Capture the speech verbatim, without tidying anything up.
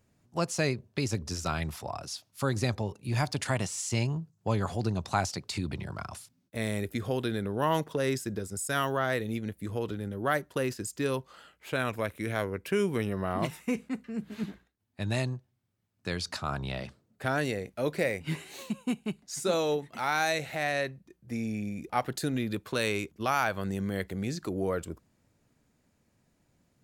let's say, basic design flaws. For example, you have to try to sing while you're holding a plastic tube in your mouth. And if you hold it in the wrong place, it doesn't sound right. And even if you hold it in the right place, it still sounds like you have a tube in your mouth. And then there's Kanye. Kanye. Okay. So I had the opportunity to play live on the American Music Awards with